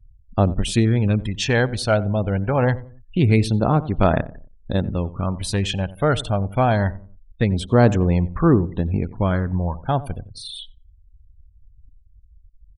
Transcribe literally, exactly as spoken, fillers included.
On perceiving an empty chair beside the mother and daughter, he hastened to occupy it, and though conversation at first hung fire, things gradually improved and he acquired more confidence.